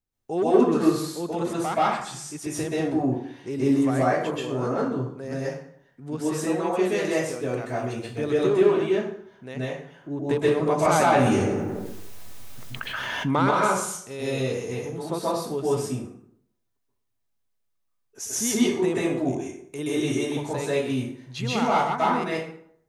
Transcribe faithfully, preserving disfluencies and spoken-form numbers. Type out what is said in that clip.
outros, outras partes, esse tempo ele vai continuando, né? Você não envelhece teoricamente, pela teoria, né? O tempo não passaria. Mas, é, é, vamos só supor assim, se o tempo ele, ele consegue dilatar, né?